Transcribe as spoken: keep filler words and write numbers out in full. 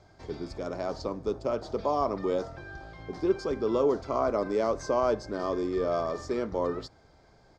because it's got to have something to touch the bottom with. It looks like the lower tide on the outsides now, the uh, sandbars